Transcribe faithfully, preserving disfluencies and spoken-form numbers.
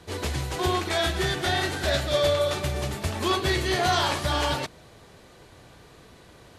O grande vencedor, clube de raça.